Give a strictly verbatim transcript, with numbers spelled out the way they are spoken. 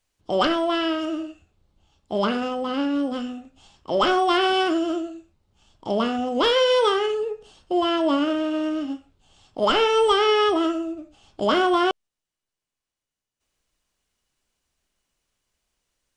La la, la la la, la la, la la la, la la, la la, la la.